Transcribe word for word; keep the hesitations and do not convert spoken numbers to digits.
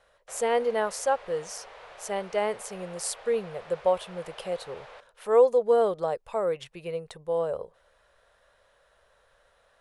Sand in our suppers, sand dancing in the spring at the bottom of the kettle, for all the world like porridge beginning to boil.